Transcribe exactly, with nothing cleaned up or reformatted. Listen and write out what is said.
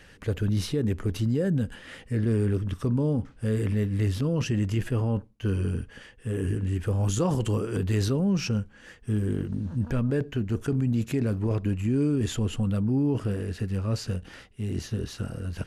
platonicienne et plotinienne, le, le, comment les, les anges et les, différentes, euh, les différents ordres des anges euh, permettent de communiquer la gloire de Dieu et son, son amour, et cetera. Ça, et ça, ça, ça